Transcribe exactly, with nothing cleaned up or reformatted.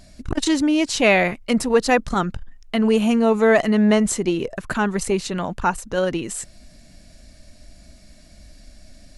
He pushes me a chair, into which I plump, and we hang over an immensity of conversational possibilities.